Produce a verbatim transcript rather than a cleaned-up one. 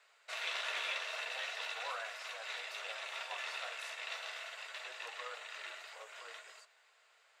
borax that makes the flux sites that will burn too, so it's like it's